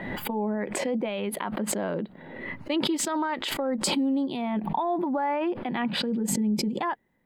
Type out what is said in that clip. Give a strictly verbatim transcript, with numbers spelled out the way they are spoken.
for today's episode. Thank you so much for tuning in all the way and actually listening to the app.